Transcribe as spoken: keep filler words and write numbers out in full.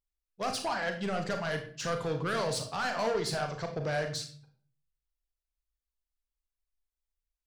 Well, that's why I, you know, I've got my charcoal grills. I always have a couple bags